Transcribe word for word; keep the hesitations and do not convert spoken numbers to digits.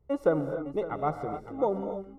nsɛm ne abasɛm mmom